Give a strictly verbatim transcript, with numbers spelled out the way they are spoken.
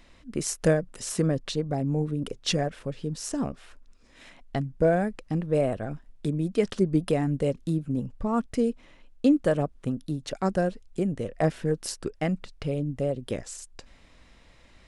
disturbed the symmetry by moving a chair for himself, and Berg and Vera immediately began their evening party, interrupting each other in their efforts to entertain their guest.